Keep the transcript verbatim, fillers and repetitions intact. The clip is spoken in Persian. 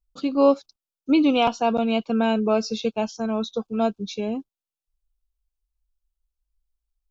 شوخی گفت: میدونی عصبانیت من باعث شکستن استخونات میشه؟